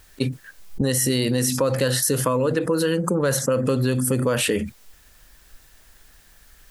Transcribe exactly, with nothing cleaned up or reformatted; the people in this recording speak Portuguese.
nesse, nesse podcast que você falou e depois a gente conversa para eu dizer o que foi que eu achei.